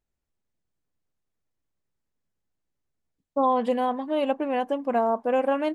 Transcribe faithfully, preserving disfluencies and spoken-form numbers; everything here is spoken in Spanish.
No, yo nada más me vi la primera temporada, pero realmente